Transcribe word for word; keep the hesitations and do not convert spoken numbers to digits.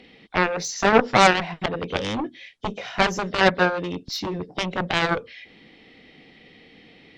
are so far ahead of the game because of their ability to think about